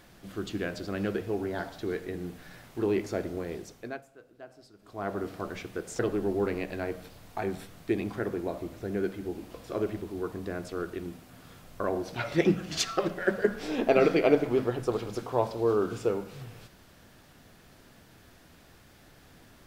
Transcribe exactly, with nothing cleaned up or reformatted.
for two dances, and I know that he'll react to it in really exciting ways. And that's the, that's the sort of collaborative partnership that's incredibly rewarding, and I've I've been incredibly lucky because I know that people, other people who work in dance are in are always fighting each other, and I don't think I don't think we've ever had so much of it's a cross word. So.